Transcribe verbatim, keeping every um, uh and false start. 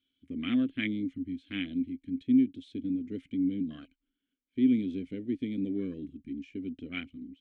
The mallet hanging from his hand, he continued to sit in the drifting moonlight, feeling as if everything in the world had been shivered to atoms.